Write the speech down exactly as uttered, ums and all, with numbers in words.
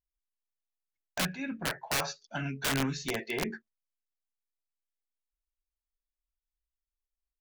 Ydi'r brecwast yn gynwysiedig?